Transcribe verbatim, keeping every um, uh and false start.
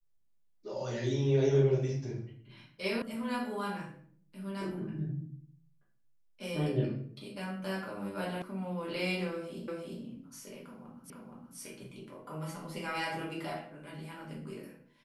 No, y ahí, ahí me perdiste. Es, es una cubana, es una cubana Ah, eh, ya. que canta como y baila como boleros y, y no sé, como, no sé, como no sé qué tipo, como esa música media tropical, pero en realidad no tengo idea.